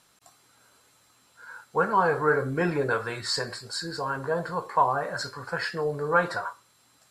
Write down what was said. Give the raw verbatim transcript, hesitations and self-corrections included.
When I have read a million of these sentences, I am going to apply as a professional narrator.